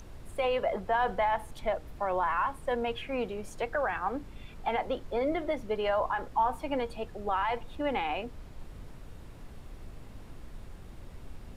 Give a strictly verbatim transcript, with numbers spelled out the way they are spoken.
save the best tip for last, so make sure you do stick around. And at the end of this video, I'm also going to take live Q and A.